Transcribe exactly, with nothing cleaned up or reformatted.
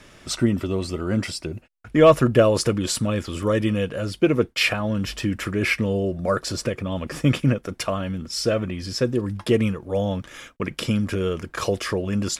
the screen for those that are interested. The author Dallas W. Smythe was writing it as a bit of a challenge to traditional Marxist economic thinking at the time in the seventies. He said they were getting it wrong when it came to the cultural industry